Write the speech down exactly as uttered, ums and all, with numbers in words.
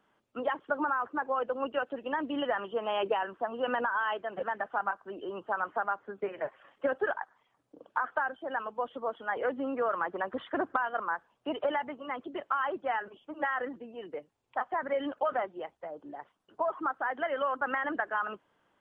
Yaşlığımın altına koyduğumu götürgünden bilirəm ki, nəyə gəlmişəm. Ki, mənə aydındır, mən də savadlı insanım, savadsız deyiləm. Götür, axtarış eləmə, boşu-boşuna, özünü yorma, qışqırıb bağırma. Bir elə bilginən ki, bir ayı gəlmişdi, nəriz deyirdi. Təsəvvür elin o vəziyyətdəydilər. Qorxmasaydılar, elə orada mənim də qanım